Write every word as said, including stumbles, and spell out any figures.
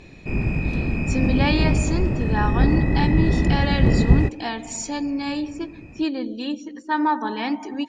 Temla-asent daɣen amek ara rzunt ar tsanayt tilellit tamaḍlant, wid